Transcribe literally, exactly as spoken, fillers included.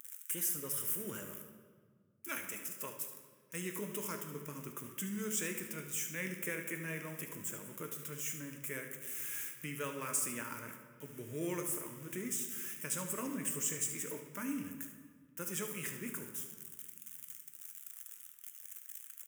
christenen dat gevoel hebben? Nou, ik denk dat dat... En je komt toch uit een bepaalde cultuur, zeker traditionele kerk in Nederland. Ik kom zelf ook uit een traditionele kerk, die wel de laatste jaren ook behoorlijk veranderd is. Ja, zo'n veranderingsproces is ook pijnlijk. Dat is ook ingewikkeld.